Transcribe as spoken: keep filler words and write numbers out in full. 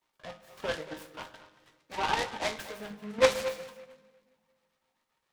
Ein völliges Blatt. Ihre alten Ängste sind nicht